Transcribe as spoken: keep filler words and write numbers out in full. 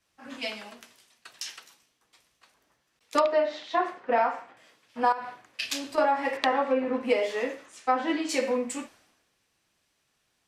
brwieniu. To też szaft praw na półtora hektarowej rubieży. Sparzyli się buńczucy